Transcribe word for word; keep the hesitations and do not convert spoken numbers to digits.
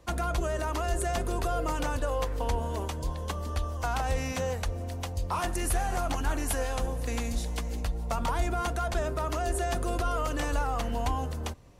Akabuela mweze kukomanado. Aye. Antisera monadi selfish. Pamaiba kapepa mweze kubaonela umo.